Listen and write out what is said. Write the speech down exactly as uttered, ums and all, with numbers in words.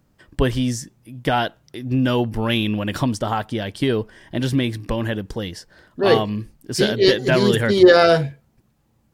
but he's got no brain when it comes to hockey I Q and just makes boneheaded plays. Right. Um, so he, that, that really hurt. The, uh,